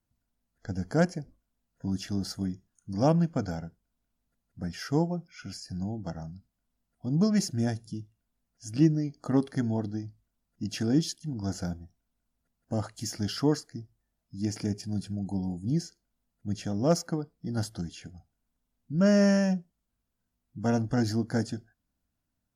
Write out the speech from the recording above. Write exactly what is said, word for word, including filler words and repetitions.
когда Катя получила свой главный подарок – большого шерстяного барана. Он был весь мягкий, с длинной кроткой мордой и человеческими глазами. Пах кислой шерсткой, если оттянуть ему голову вниз, мычал ласково и настойчиво. «Мэ!» Баран поразил Катю